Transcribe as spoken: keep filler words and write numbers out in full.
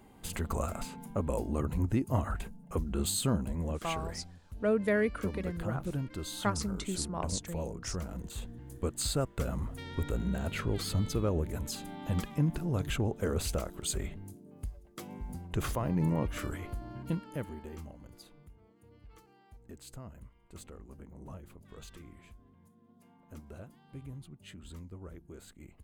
Masterclass about learning the art of discerning luxury. Road very crooked and rough, crossing two small streams. Follow trends, but set them with a natural sense of elegance and intellectual aristocracy. Defining luxury in everyday moments. It's time to start living a life of prestige. And that begins with choosing the right whiskey.